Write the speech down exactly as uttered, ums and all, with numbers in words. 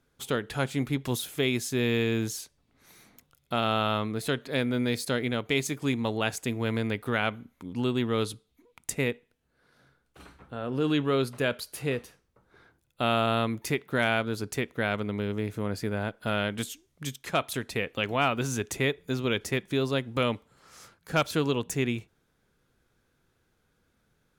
start touching people's faces. Um, they start, and then they start, you know, basically molesting women. They grab Lily Rose tit, uh, Lily Rose Depp's tit, um, tit grab. There's a tit grab in the movie if you want to see that. Uh, just, just cups her tit. Like, wow, this is a tit. This is what a tit feels like. Boom, cups her little titty.